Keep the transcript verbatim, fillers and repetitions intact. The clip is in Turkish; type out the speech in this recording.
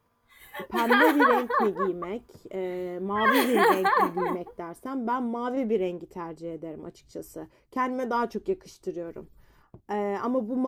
Pembe bir renk mi giymek, e, mavi bir renk mi giymek dersem ben mavi bir rengi tercih ederim açıkçası. Kendime daha çok yakıştırıyorum. E, ama bu